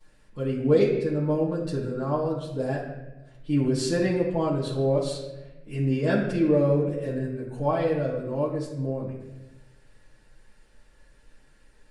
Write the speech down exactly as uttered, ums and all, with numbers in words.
But he waked in a moment to the knowledge that he was sitting upon his horse in the empty road and in the quiet of an August morning.